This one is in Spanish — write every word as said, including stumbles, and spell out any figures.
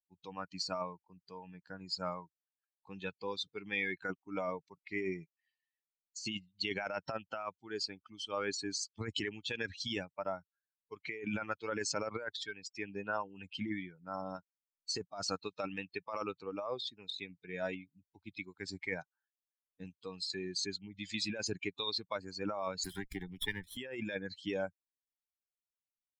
automatizado, con todo mecanizado, con ya todo súper medio y calculado, porque si llegara a tanta pureza, incluso a veces requiere mucha energía para, porque en la naturaleza las reacciones tienden a un equilibrio, nada se pasa totalmente para el otro lado, sino siempre hay un poquitico que se queda. Entonces es muy difícil hacer que todo se pase hacia el lado, a veces requiere mucha energía y la energía